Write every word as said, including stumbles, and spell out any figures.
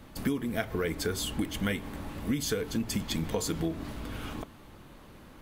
building apparatus which make research and teaching possible.